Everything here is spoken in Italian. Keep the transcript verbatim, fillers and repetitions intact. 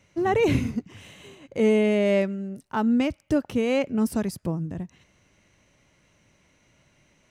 La ri- ehm, ammetto che non so rispondere.